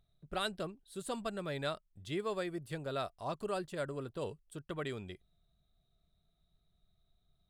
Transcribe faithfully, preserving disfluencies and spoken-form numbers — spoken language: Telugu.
ప్రాంతం సుసంపన్నమైన జీవవైవిధ్యం గల ఆకురాల్చే అడవులతో చుట్టబడి ఉంది.